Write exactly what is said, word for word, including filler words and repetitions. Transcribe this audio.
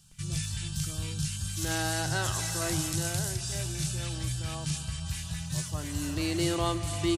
إنا أعطيناك الكوثر فصل لربك